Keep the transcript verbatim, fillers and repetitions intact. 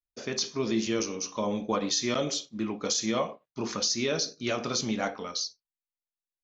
fets prodigiosos com guaricions, bilocació, profecies i altres miracles.